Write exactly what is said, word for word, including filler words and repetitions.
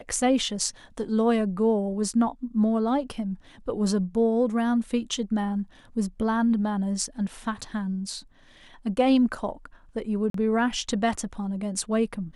vexatious that Lawyer Gore was not more like him, but was a bald, round-featured man with bland manners and fat hands, a gamecock that you would be rash to bet upon against Wakem.